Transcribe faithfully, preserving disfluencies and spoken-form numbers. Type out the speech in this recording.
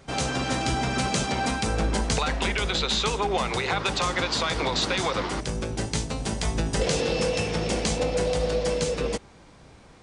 Black leader, this is Silver One. We have the target at sight and we'll stay with him.